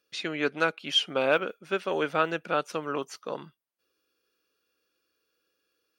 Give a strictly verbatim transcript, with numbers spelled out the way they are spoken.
się jednaki szmer wywoływany pracą ludzką.